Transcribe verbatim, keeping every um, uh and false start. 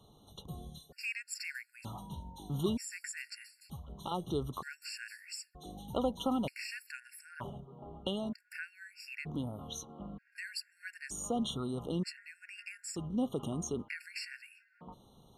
Heated steering wheel. V six engine. Active grille shutters. Electronic shift on the fly. And power heated mirrors. There's more than a century of ingenuity and significance in every Chevy.